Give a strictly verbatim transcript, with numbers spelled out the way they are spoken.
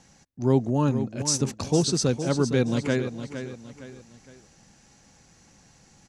Rogue One. Rogue That's One. the closest That's the I've closest ever been. I've like, I, like I, like I, like I.